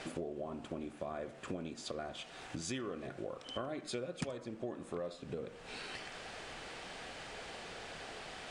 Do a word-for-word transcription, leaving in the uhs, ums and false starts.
four one two five two zero slash zero network. All right, so that's why it's important for us to do it.